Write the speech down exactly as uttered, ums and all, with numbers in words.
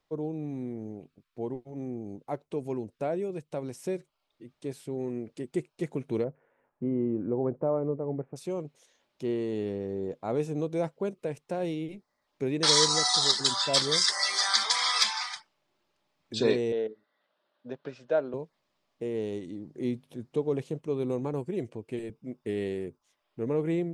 por un, por un acto voluntario de establecer qué es un, qué, qué- qué es cultura. Y lo comentaba en otra conversación, que a veces no te das cuenta, está ahí, pero tiene que haber un acto voluntario Sí, de, de explicitarlo. eh, y, y t- toco el ejemplo de los hermanos Grimm, porque eh, los hermanos Grimm